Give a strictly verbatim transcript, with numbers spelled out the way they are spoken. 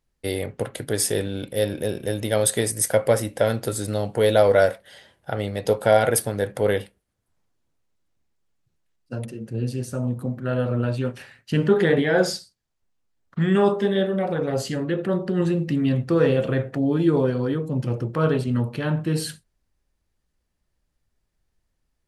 eh, porque pues él, él, él- él digamos que es discapacitado, entonces no puede elaborar. A mí me toca responder por él. Bastante, entonces sí está muy compleja la relación. Siento que deberías no tener una relación de pronto un sentimiento de repudio o de odio contra tu padre, sino que antes